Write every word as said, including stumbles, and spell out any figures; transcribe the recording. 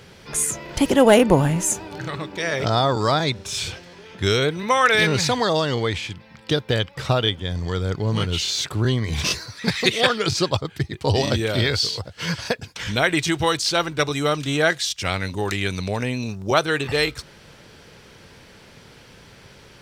Take it away, boys. Okay. All right. Good morning. You know, somewhere along the way, should get that cut again where that woman Which? is screaming. Warn us about people like yes. you. ninety-two point seven W M D X, John and Gordy in the morning. Weather today.